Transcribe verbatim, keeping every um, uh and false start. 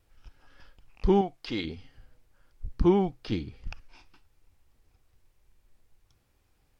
Pookie, Pookie.